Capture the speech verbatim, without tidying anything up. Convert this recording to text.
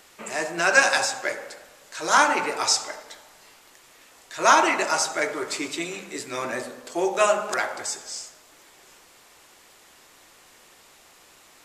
There's another aspect, clarity aspect. Clarity aspect of teaching is known as Togal practices.